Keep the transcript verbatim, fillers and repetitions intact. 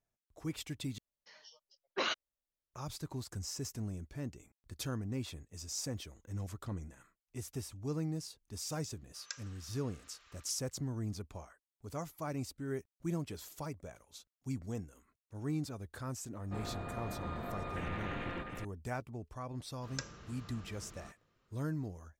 Quick strategic obstacles consistently impending. Determination is essential in overcoming them. It's this willingness, decisiveness, and resilience that sets Marines apart. With our fighting spirit, we don't just fight battles, we win them. Marines are the constant our nation counts on to fight the unknown. And through adaptable problem solving, we do just that. Learn more